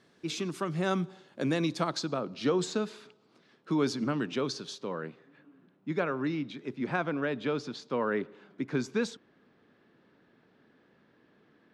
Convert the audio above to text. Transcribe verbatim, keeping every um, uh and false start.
from him. And then he talks about Joseph, who was, remember Joseph's story. You got to read, if you haven't read Joseph's story, because this